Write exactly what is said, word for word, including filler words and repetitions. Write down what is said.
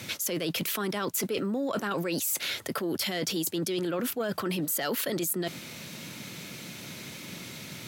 so they could find out a bit more about Reese. The court heard he's been doing a lot of work on himself and is no...